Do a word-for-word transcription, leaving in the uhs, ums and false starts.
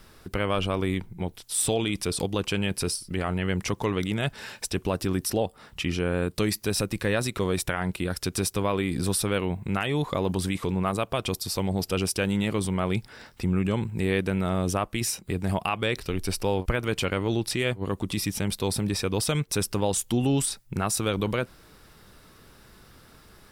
prevážali od soli cez oblečenie, cez ja neviem čokoľvek iné, ste platili clo. Čiže to isté sa týka jazykovej stránky. Ak ste cestovali zo severu na juh alebo z východu na západ, často sa mohlo stať, že ste ani nerozumeli tým ľuďom. Je jeden zápis jedného á bé, ktorý cestoval predvečer revolúcie v roku tisícsedemstoosemdesiatosem. Cestoval z Toulouse na sever do Bretagne.